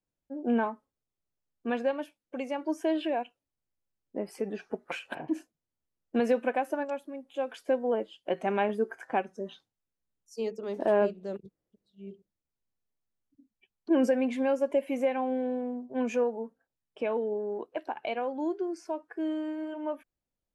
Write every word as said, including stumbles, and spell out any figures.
Não. Mas damas, por exemplo, sei jogar. Deve ser dos poucos. Mas eu, por acaso, também gosto muito de jogos de tabuleiros. Até mais do que de cartas. Sim, eu também prefiro uh, damas. Uns amigos meus até fizeram um, um jogo que é o... Epá, era o Ludo, só que uma